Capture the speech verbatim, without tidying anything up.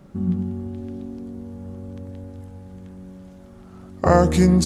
I can